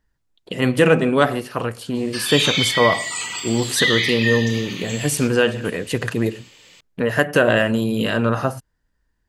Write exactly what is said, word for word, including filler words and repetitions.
يعني مجرد إن الواحد يتحرك يستنشق بس هواء ويكسر روتين يومي، يعني يحسن مزاجه بشكل كبير. يعني حتى يعني أنا لاحظت